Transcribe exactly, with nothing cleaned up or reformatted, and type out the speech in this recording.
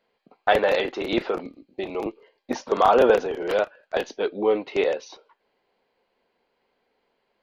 Eine L T E-Verbindung ist normalerweise höher als bei Uhren T S.